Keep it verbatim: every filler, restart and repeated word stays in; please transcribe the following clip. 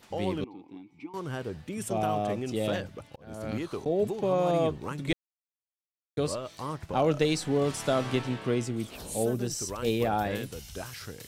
All in all, John had a decent outing in yeah. Feb. Uh, hope uh, because our days world start getting crazy with all this A I.